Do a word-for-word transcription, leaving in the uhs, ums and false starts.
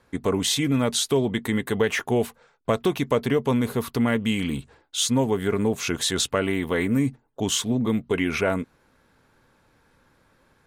и парусины над столбиками кабачков, потоки потрепанных автомобилей, снова вернувшихся с полей войны к услугам парижан.